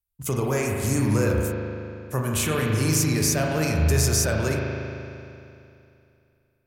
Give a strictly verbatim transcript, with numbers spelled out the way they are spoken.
for the way you live, from ensuring easy assembly and disassembly